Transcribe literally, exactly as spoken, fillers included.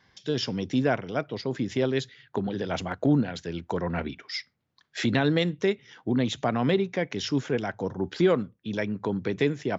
sometida a relatos oficiales como el de las vacunas del coronavirus. Finalmente, una Hispanoamérica que sufre la corrupción y la incompetencia